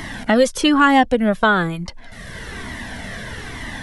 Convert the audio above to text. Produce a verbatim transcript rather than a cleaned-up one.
I was too high up and refined.